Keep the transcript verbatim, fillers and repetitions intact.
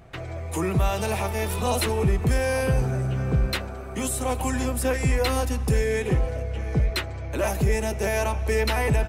كل معنى الحقيقة خلاص ولي بيه يسرى كل يوم سيئات الديلي لكن انت يا ربي معي